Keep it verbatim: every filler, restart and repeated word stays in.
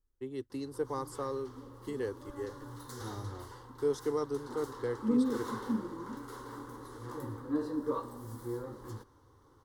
ठीक है, तीन से पाँच साल की रहती है। हाँ हाँ। फिर उसके बाद उनका बैटरी